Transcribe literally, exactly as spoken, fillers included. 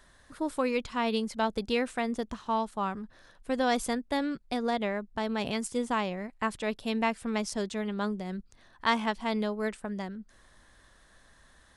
Thankful for your tidings about the dear friends at the Hall Farm, for though I sent them a letter by my aunt's desire, after I came back from my sojourn among them, I have had no word from them.